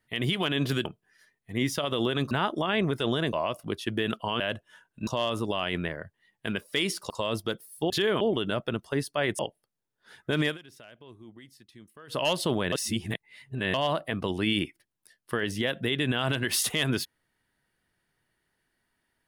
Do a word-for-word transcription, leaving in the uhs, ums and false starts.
And he went into the and he saw the linen not lined with the linen cloth, which had been on bed, claws lying there, and the face claws, but folded up in a place by itself. Then the other disciple who reached the tomb first also went and seen it, and they saw and believed. For as yet they did not understand this.